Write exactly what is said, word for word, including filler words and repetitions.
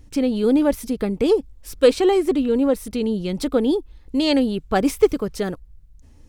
ఇచ్చిన యూనివర్సిటీ కంటే స్పెషలైజ్డ్ యూనివర్సిటీని ఎంచుకొని నేను ఈ పరిస్థితికొచ్చాను.